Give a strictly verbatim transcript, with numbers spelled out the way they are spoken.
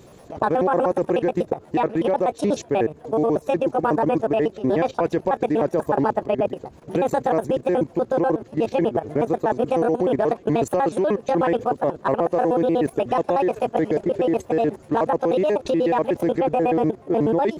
Avem armată pregătită, iar brigada cincisprezece, cu sediu comandamentul Verichiniu, face parte din această armată pregătită. Vrem să transmitem tuturor ieșenilor, vrem să transmitem românilor mesajul cel mai important. Armata României este gata, este pregătită, este la datorie și aveți încredere în noi